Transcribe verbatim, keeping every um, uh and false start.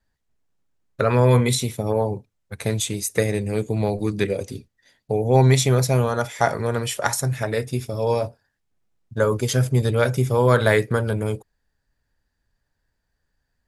طالما هو مشي فهو ما كانش يستاهل ان هو يكون موجود دلوقتي. وهو مشي مثلا وانا في حق وانا مش في احسن حالاتي، فهو لو جه شافني دلوقتي فهو اللي هيتمنى ان هو يكون.